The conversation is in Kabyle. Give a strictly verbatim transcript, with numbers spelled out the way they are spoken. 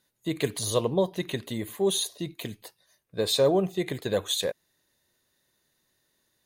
Tikkelt tzelmeḍ, tikkelt yeffus, tikkelt d asawen, tikkelt d akessar.